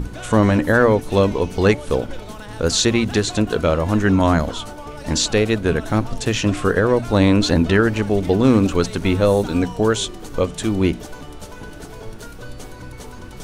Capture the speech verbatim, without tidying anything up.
from an Aero Club of Blakeville, a city distant about one hundred miles, and stated that a competition for aeroplanes and dirigible balloons was to be held in the course of two weeks.